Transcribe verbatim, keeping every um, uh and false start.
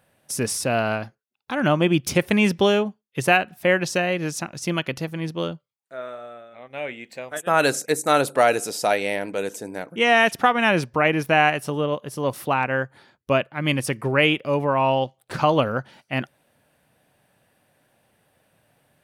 It's this, uh, I don't know, maybe Tiffany's blue. Is that fair to say? Does it sound, seem like a Tiffany's blue? Uh, I don't know. You tell me. It's not as it's not as bright as a cyan, but it's in that range. Yeah, it's probably not as bright as that. It's a little it's a little flatter, but I mean, it's a great overall color. And